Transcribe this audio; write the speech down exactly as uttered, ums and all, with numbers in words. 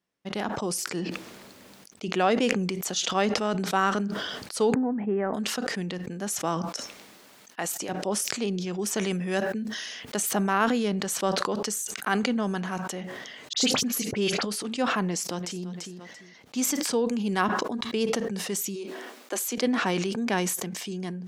der Apostel. Die Gläubigen, die zerstreut worden waren, zogen umher und verkündeten das Wort. Als die Apostel in Jerusalem hörten, dass Samarien das Wort Gottes angenommen hatte, schickten sie Petrus und Johannes dorthin. Diese zogen hinab und beteten für sie, dass sie den Heiligen Geist empfingen.